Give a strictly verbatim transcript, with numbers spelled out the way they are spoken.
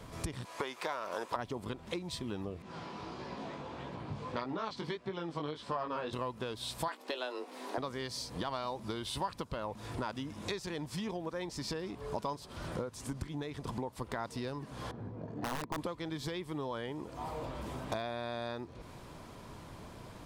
tig pk en dan praat je over een eencilinder. Nou, naast de Vitpillen van Husqvarna is er ook de Zwartpillen. En dat is, jawel, de zwarte pijl. Nou, die is er in vierhonderdéén cc. Althans, het is de driehonderdnegentig blok van K T M. Hij komt ook in de zevenhonderdéén. En